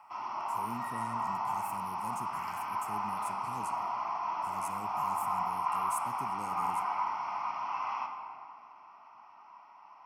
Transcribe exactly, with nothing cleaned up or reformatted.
Carrying Crown and the Pathfinder Adventure Path are trademarks of Paizo. Paizo, Pathfinder, their respective logos